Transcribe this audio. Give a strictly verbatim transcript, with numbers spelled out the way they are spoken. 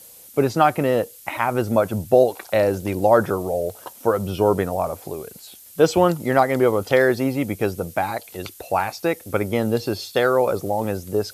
but it's not going to have as much bulk as the larger roll for absorbing a lot of fluids. This one, you're not going to be able to tear as easy because the back is plastic, but again, this is sterile as long as this